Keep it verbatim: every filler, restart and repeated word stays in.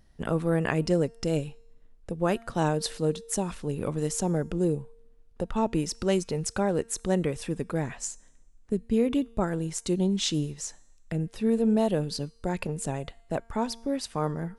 Over an idyllic day, the white clouds floated softly over the summer blue. The poppies blazed in scarlet splendor through the grass. The bearded barley stood in sheaves, and through the meadows of Brackenside that prosperous farmer